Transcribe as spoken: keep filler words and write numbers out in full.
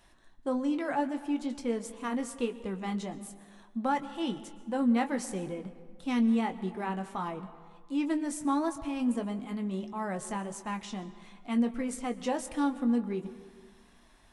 The leader of the fugitives had escaped their vengeance, but hate, though never sated, can yet be gratified. Even the smallest pangs of an enemy are a satisfaction, and the priest had just come from the grieving